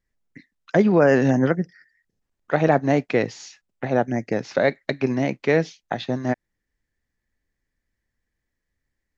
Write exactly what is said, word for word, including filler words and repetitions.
ايوه يعني الراجل راح يلعب نهائي الكاس، راح يلعب نهائي الكاس فأجل نهائي الكاس عشان نهائي.